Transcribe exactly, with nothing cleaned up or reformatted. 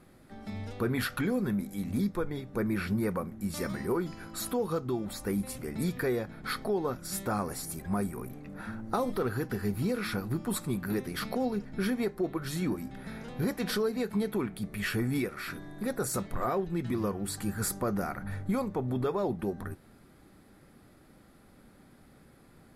Паміж клёнамі і ліпамі, паміж небам і зямлёй сто гадоў стаіць вялікая школа сталасці маёй. Аўтар гэтага верша, выпускнік гэтай школы, жыве побач з ёй. Гэты чалавек не толькі піша вершы, гэта сапраўдны беларускі гаспадар. Ён пабудаваў добры